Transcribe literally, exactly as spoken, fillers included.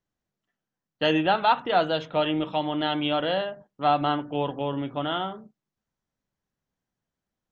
جدیدن وقتی ازش کاری میخوام و نمیاره و من غرغر میکنم